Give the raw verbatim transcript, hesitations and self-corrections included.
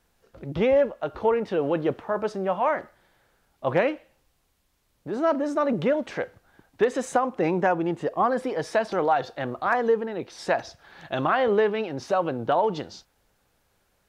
Give according to what your purpose in your heart. Okay? This is not, this is not a guilt trip. This is something that we need to honestly assess our lives. Am I living in excess? Am I living in self-indulgence?